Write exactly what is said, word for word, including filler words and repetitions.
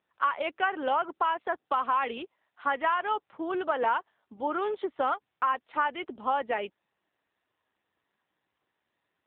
आ एकर लगपासक पहाड़ी हजारों फूलवला बुरुंशसँ आच्छादित भऽ जाइत।